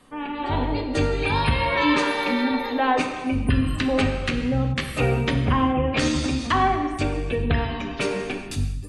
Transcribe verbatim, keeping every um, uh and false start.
Smoking up some